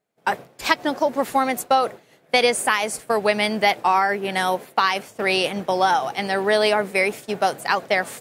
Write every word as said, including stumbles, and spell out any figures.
a technical performance boat that is sized for women that are, you know, five three and below. And there really are very few boats out there